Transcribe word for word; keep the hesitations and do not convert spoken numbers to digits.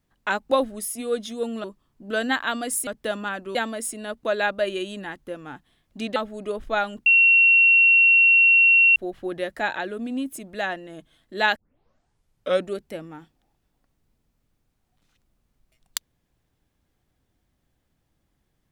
Àkpɔ ʋu siwo dzi woŋlɔ gblɔ na ame siwo tem aɖo, ame si nekpɔ la be yeyina tema. Ɖi ɖe ʋuɖoƒea ŋu. Ƒoƒo ɖeka alo miniti blaene la eɖo tema.